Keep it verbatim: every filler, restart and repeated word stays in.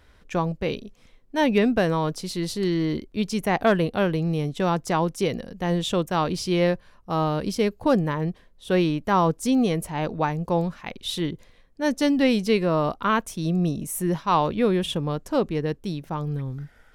装备。那原本哦，其实是预计在二零二零年就要交建了，但是受到一些呃一些困难，所以到今年才完工海试。那针对这个阿提米斯号又有什么特别的地方呢？